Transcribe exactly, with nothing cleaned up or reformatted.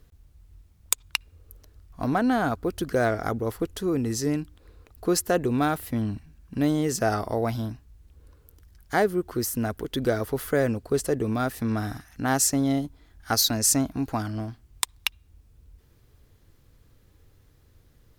Ɔman a Portugal aborɔfo too ne dzin Costa do Marfin no nye dza ɔwɔ he. Ivory Coast na Portugal fo frɛ no Costa do Marfin a n'ase nye Asonse mpoano.